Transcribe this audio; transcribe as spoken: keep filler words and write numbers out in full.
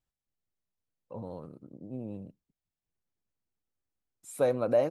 Ồ, ừm, xem là đáng